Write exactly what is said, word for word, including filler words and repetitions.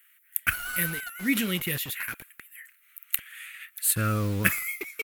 And the regional E T S just happened to be there. So